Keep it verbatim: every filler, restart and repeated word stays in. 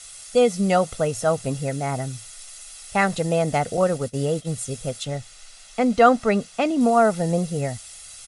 There's no place open here, madam. Countermand that order with the agency picture, and don't bring any more of them in here.